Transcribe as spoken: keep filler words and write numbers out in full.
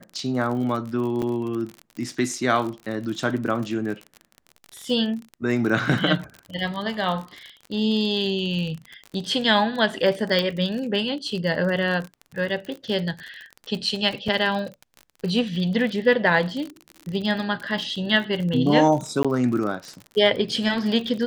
tinha uma do especial é, do Charlie Brown júnior Sim. Lembra? Era mó legal. E, e tinha umas, essa daí é bem, bem antiga, eu era, eu era pequena, que tinha, que era um de vidro de verdade, vinha numa caixinha vermelha Nossa, eu lembro essa. e, é- e tinha uns líquidos